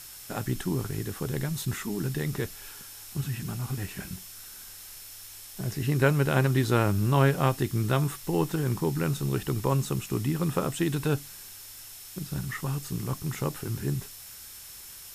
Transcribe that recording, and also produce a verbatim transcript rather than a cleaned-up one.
Abiturrede vor der ganzen Schule denke, muss ich immer noch lächeln. Als ich ihn dann mit einem dieser neuartigen Dampfboote in Koblenz in Richtung Bonn zum Studieren verabschiedete, mit seinem schwarzen Lockenschopf im Wind,